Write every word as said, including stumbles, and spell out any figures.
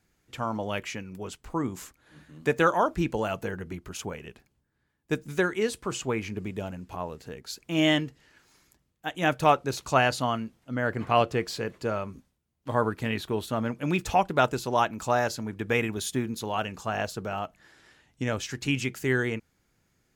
term election was proof mm-hmm. that there are people out there to be persuaded, that there is persuasion to be done in politics. And uh, you know, I've taught this class on American politics at um, Harvard Kennedy School of Some, and, and we've talked about this a lot in class, and we've debated with students a lot in class about, you know, strategic theory. And